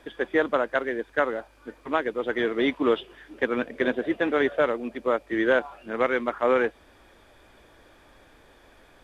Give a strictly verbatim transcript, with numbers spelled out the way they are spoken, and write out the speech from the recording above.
especial para carga y descarga, de forma que todos aquellos vehículos que, que necesiten realizar algún tipo de actividad en el barrio Embajadores